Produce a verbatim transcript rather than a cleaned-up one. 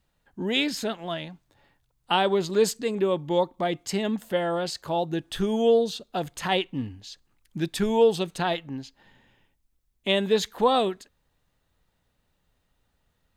Recently, I was listening to a book by Tim Ferriss called The Tools of Titans. The Tools of Titans. And this quote